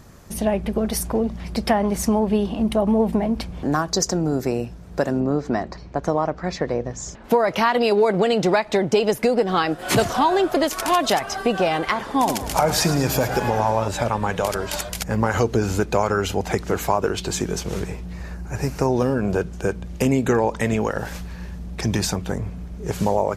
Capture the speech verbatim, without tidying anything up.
Right to go to school, to turn this movie into a movement. Not just a movie, but a movement. That's a lot of pressure, Davis. For Academy Award-winning director Davis Guggenheim, the calling for this project began at home. I've seen the effect that Malala has had on my daughters, and my hope is that daughters will take their fathers to see this movie. I think they'll learn that, that any girl anywhere can do something if Malala